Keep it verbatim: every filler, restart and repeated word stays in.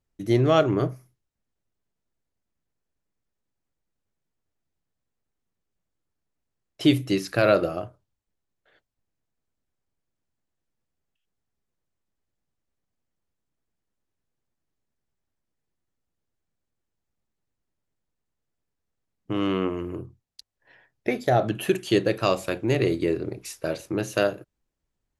Din var mı? Tiftis, Karadağ. Hmm. Peki abi Türkiye'de kalsak nereye gezmek istersin? Mesela